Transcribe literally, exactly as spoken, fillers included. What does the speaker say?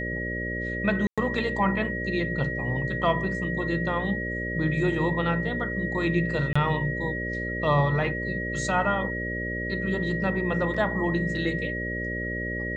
मैं दूसरों के लिए कंटेंट क्रिएट करता हूँ, उनके टॉपिक्स उनको देता हूँ, वीडियो जो वो बनाते हैं, बट उनको एडिट करना, उनको लाइक सारा ए टू जेड जितना भी मतलब होता है अपलोडिंग से लेके